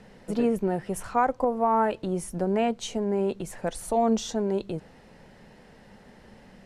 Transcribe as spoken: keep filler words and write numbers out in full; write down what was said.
З різних, із Харкова, із Донеччини, із Херсонщини.